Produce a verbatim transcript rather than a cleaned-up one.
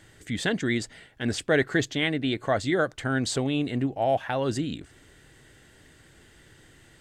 a few centuries, and the spread of Christianity across Europe turned Samhain into All Hallows Eve.